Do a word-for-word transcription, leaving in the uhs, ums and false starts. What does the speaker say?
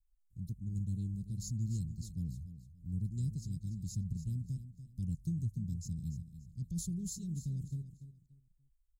untuk mengendarai motor sendirian ke sekolah. Menurutnya kecelakaan bisa berdampak pada tumbuh kembang sang anak. Apa solusi yang ditawarkan